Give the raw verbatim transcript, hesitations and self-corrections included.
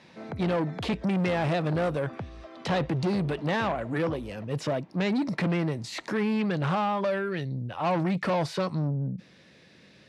you know, kick me, may I have another type of dude, but now I really am. It's like, man, you can come in and scream and holler and I'll recall something